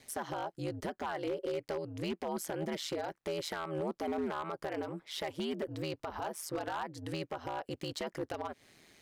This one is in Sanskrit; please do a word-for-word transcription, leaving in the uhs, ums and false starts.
सः युद्धकाले एतौ द्वीपौ सन्दृश्य तेषां नूतनं नामकरणं शहीद द्वीपः स्वराज द्वीपः इति च कृतवान्।